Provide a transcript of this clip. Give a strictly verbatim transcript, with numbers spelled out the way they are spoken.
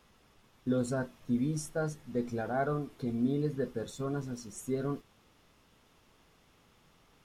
Los activistas declararon que miles de personas asistieron